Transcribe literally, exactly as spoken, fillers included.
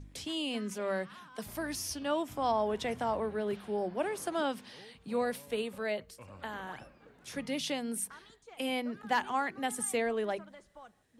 teens or the first snowfall, which I thought were really cool. What are some of your favorite uh, traditions in that aren't necessarily like